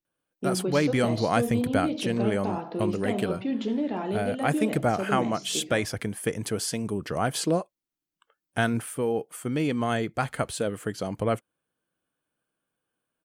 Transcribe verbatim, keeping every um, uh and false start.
In That's way questo beyond what I testo think viene about invece generally on, trattato on the il tema regular. più generale Uh, della I think about violenza how much domestica. space I can fit into a single drive slot. And for, for me, in my backup server, for example, I've